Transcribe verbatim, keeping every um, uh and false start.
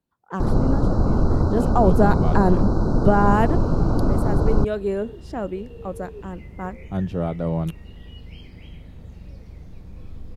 Absolutely not. Just outer and bad. This has been your girl, Shelby, outer and bad. And sure, other one.